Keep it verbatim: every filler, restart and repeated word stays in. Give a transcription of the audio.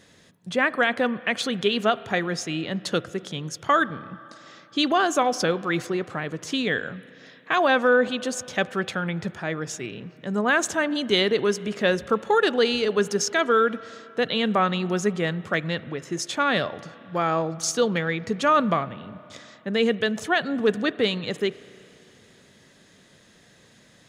Jack Rackham actually gave up piracy and took the king's pardon. He was also briefly a privateer. However, he just kept returning to piracy, and the last time he did, it was because purportedly it was discovered that Anne Bonny was again pregnant with his child, while still married to John Bonny, and they had been threatened with whipping if they